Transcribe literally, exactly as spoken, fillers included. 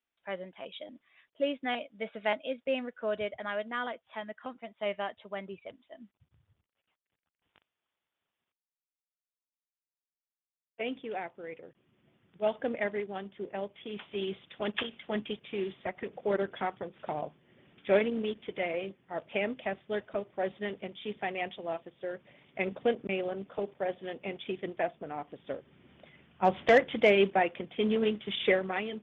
presentation. Please note this event is being recorded, and I would now like to turn the conference over to Wendy Simpson. Thank you, operator. Welcome everyone to L T C's twenty twenty-two second quarter conference call. Joining me today are Pam Kessler, Co-President and Chief Financial Officer, and Clint Malin, Co-President and Chief Investment Officer. I'll start today by continuing to share my